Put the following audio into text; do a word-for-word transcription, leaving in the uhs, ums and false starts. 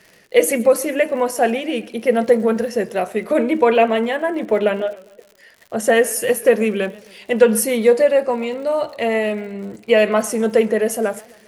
Es imposible como salir y, y que no te encuentres el tráfico, ni por la mañana ni por la noche. O sea, es, es terrible. Entonces, sí, yo te recomiendo, em, y además si no te interesa la